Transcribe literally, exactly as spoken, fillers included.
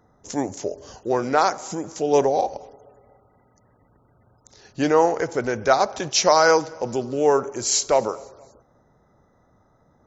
fruitful or not fruitful at all. You know, if an adopted child of the Lord is stubborn,